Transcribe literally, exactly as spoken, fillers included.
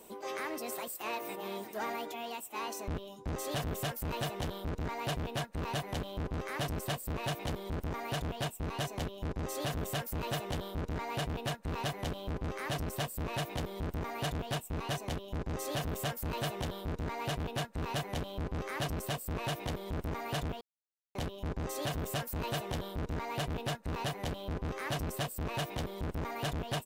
I'm just like Stephanie, do I like her? Yes, especially. She is so special to me, do I like her? No, definitely. I'm just like Stephanie, do I like her? Yes, especially. She is so special to me, do I like her? No, definitely. I'm just like Stephanie, do I like her? Yes, especially. She is so special to me, do I like her? No, definitely. I'm just like Stephanie, do I like her? She is so special to me, do I like her? No, definitely. I'm just like Stephanie, do I like her?